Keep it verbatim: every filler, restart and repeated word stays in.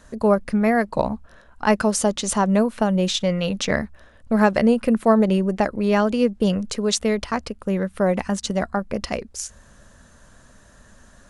or chimerical. Icons such as have no foundation in nature, nor have any conformity with that reality of being to which they are tactically referred as to their archetypes.